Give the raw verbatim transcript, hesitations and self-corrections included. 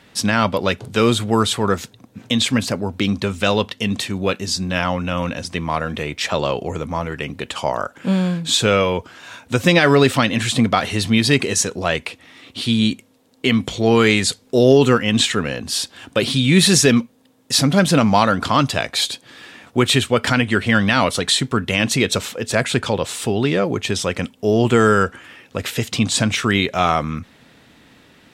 now, but like those were sort of instruments that were being developed into what is now known as the modern day cello or the modern day guitar. Mm. So the thing I really find interesting about his music is that like he employs older instruments, but he uses them sometimes in a modern context, which is what kind of you're hearing now. It's like super dancey. It's a, it's actually called a folio, which is like an older, like fifteenth century, um,